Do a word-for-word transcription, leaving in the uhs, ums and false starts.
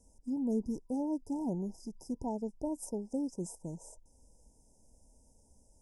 You may be ill again if you keep out of bed so late as this.